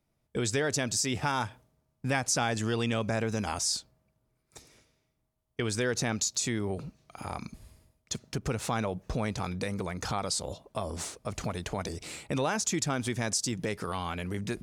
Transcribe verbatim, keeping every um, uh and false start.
It was their attempt to see, ha, that side's really no better than us. It was their attempt to um, to, to put a final point on a dangling codicil of, of twenty twenty. And the last two times we've had Steve Baker on, and we've d-